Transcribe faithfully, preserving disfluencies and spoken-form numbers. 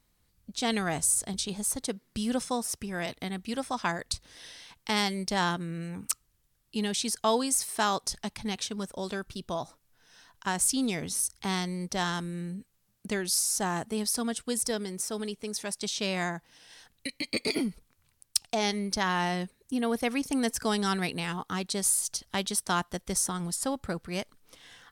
generous, and she has such a beautiful spirit and a beautiful heart. And, um, you know, she's always felt a connection with older people, uh, seniors, and um, there's uh, they have so much wisdom and so many things for us to share. And, uh, you know, with everything that's going on right now, I just I just thought that this song was so appropriate.